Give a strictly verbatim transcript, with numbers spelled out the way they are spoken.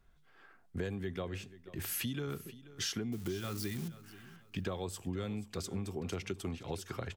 werden wir, glaube ich, viele schlimme Bilder sehen, die daraus rühren, dass unsere Unterstützung nicht ausgereicht